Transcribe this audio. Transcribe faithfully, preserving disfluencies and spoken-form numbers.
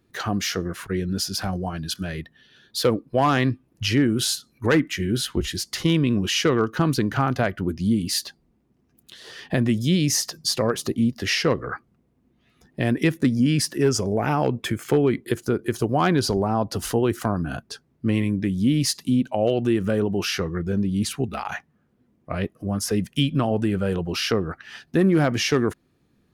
come sugar-free, and this is how wine is made. So wine juice, grape juice, which is teeming with sugar, comes in contact with yeast, and the yeast starts to eat the sugar. And if the yeast is allowed to fully, if the if the wine is allowed to fully ferment, meaning the yeast eat all the available sugar, then the yeast will die, right? Once they've eaten all the available sugar, then you have a sugar